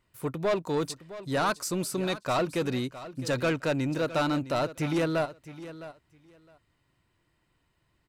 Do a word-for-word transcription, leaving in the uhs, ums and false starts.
Football coach ಯಾಕ್ ಸುಮ್ ಸುಮ್ನೆ ಕಾಲ್ ಕೆದರಿ ಜಗಳ್ಕ ನಿಂದ್ರತಾನಂತ ತಿಳಿಯಲ್ಲ.